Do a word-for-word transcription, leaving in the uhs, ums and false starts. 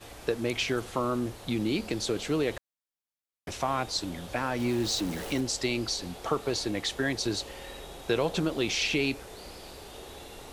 that makes your firm unique. And so it's really a your thoughts and your values and your instincts and purpose and experiences that ultimately shape